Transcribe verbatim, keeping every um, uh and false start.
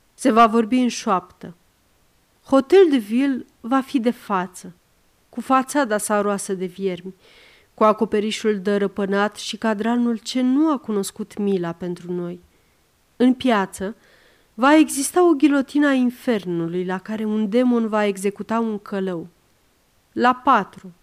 Se va vorbi în șoaptă. Hotel de Ville va fi de față, cu fațada sa roasă de viermi, cu acoperișul dărăpânat și cadranul ce nu a cunoscut mila pentru noi. În piață va exista o ghilotină a infernului la care un demon va executa un călău. La patru,